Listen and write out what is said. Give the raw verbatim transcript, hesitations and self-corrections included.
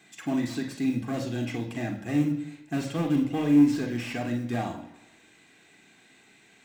His twenty sixteen presidential campaign has told employees it is shutting down.